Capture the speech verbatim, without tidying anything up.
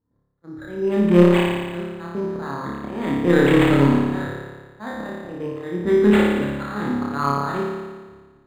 From premium gifts to stocking flowers and irresistible desserts, start by saving thirty-three percent of time on all items.